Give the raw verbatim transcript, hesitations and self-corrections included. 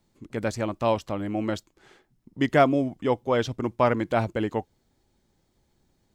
ketä siellä on taustalla, niin mun mielestä mikään muu joukkue ei sopinut paremmin tähän peliin